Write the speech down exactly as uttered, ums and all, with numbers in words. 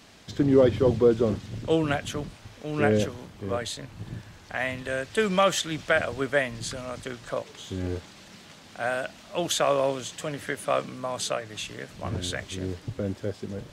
system you race your old birds on? All natural, all yeah, natural yeah. racing, and uh, do mostly better with hens than I do cocks. Yeah. Uh, also, I was twenty-fifth Open Marseille this year, won yeah, the section. Yeah. Fantastic, mate.